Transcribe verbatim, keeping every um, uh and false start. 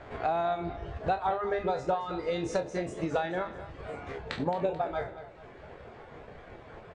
um, that Iron Man was done in Substance Designer, modeled by my